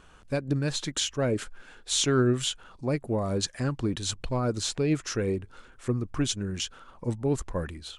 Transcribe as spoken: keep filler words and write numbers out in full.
That domestic strife serves likewise amply to supply the slave trade from the prisoners of both parties.